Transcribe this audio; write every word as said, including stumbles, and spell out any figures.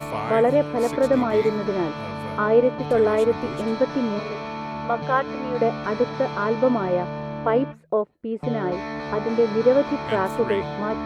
വളരെ ഫലപ്രദമായിരുന്നതിനാൽ ആയിരത്തി തൊള്ളായിരത്തി എൺപത്തി മൂന്നിൽ മക്കാർട്ട്നിയുടെ അടുത്ത ആൽബമായ പൈപ്സ് ഓഫ് പീസിനായി അതിൻ്റെ നിരവധി ട്രാക്കുകൾ മാറ്റി